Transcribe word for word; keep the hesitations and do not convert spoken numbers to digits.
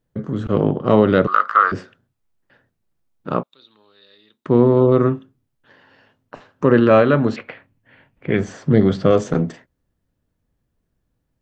Me puso a volar la cabeza. Ah, pues me voy a ir por, por el lado de la música, que es, me gusta bastante.